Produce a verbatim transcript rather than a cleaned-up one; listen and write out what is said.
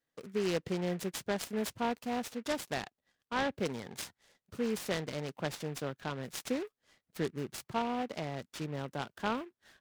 The opinions expressed in this podcast are just that, our opinions. Please send any questions or comments to fruit loops pod at gmail dot com.